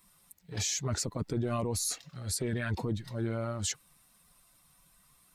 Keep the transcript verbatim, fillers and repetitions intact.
és megszakadt egy olyan rossz szériánk, hogy, hogy